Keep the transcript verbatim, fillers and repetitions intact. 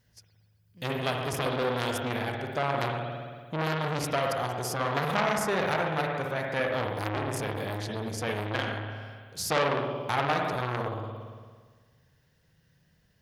And like it's a little nice beat afterthought. Like, you know, when he starts off the song, like how I said, I didn't like the fact that, oh, I didn't say that actually, let me say it now. So I liked, um,